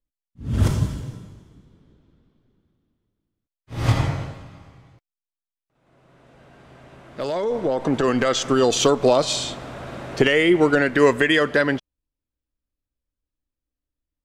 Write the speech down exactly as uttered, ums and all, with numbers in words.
Hello, welcome to Industrial Surplus. Today we're going to do a video demonstration